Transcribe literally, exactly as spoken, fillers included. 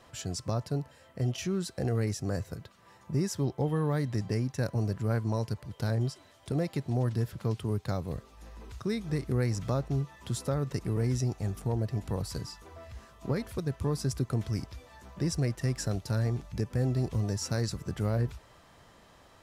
Options button and choose an erase method. This will overwrite the data on the drive multiple times to make it more difficult to recover. Click the Erase button to start the erasing and formatting process. Wait for the process to complete. This may take some time depending on the size of the drive